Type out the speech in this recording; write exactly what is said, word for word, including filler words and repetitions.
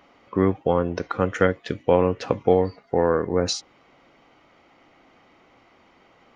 Group won the contract to follow Tuborg for West.